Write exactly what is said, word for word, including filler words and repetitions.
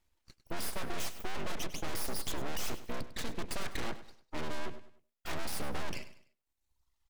We established four major places to worship in Tripitaka and Harisadar.